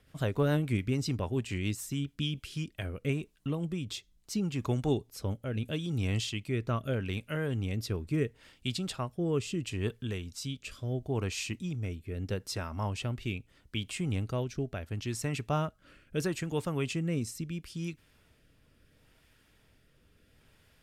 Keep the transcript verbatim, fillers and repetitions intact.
海关与边境保护局 C B P L A Long Beach 近日公布，从二零二一年十月到二零二二年九月，已经查获市值累积超过了十亿美元的假冒商品，比去年高出 百分之三十八。 而在全国范围之内， C B P